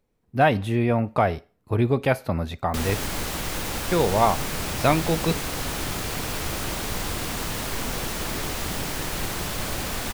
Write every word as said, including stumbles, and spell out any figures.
だいじゅうよんかいゴリゴキャストの時間です。今日は残酷